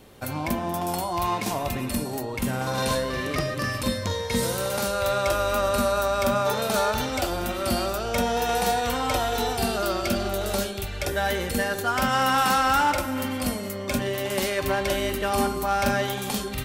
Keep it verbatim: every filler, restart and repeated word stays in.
พ่อเป็นผู้ใจได้แต่สักเนพระเนจรไป